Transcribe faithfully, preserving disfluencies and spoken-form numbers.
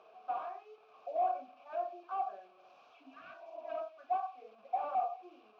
Sorry or encouraging others to use Intel's Productions L L C